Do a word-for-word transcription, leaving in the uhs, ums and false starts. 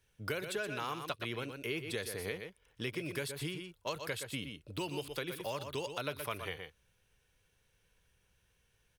گرچہ نام تقریباً ایک جیسے ہیں لیکن گشتی اور کشتی دو مختلف اور دو الگ فن ہیں۔